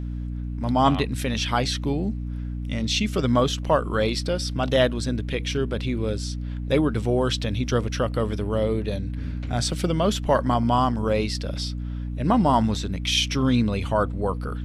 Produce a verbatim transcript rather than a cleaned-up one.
My mom wow. didn't finish high school, and she, for the most part, raised us. My dad was in the picture, but he was, they were divorced, and he drove a truck over the road. And uh, so for the most part, my mom raised us. And my mom was an extremely hard worker.